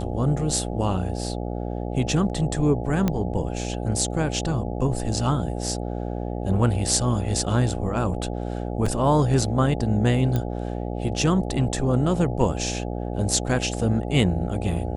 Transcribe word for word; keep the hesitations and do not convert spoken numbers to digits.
wondrous wise. He jumped into a bramble bush and scratched out both his eyes. And when he saw his eyes were out, with all his might and main, he jumped into another bush and scratched them in again.